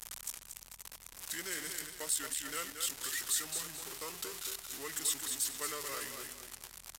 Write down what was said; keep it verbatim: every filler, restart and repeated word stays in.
Tiene en este espacio original su proyección más importante, igual que su principal arraigo.